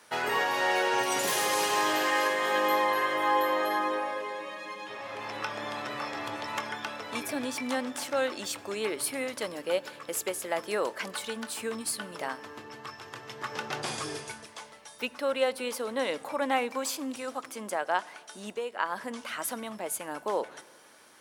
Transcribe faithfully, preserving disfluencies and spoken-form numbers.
이천이십년 칠월 이십구일 수요일 저녁에 에스비에스 라디오 간추린 주요 뉴스입니다. 빅토리아주에서 오늘 코로나십구 신규 확진자가 이백구십오 명 발생하고